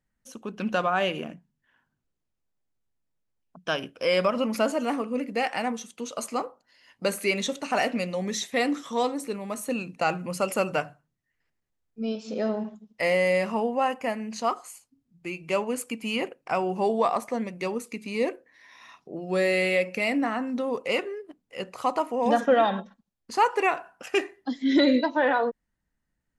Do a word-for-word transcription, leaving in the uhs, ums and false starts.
بس كنت متابعاه يعني. طيب آه، برضو المسلسل اللي انا هقوله لك ده انا ما شفتوش اصلا، بس يعني شفت حلقات منه ومش فان خالص للممثل بتاع المسلسل ده. ماشي اه. آه، هو كان شخص بيتجوز كتير او هو اصلا متجوز كتير، وكان عنده ابن اتخطف وهو جعفر صغير. العمدة. شاطرة. جعفر العمدة.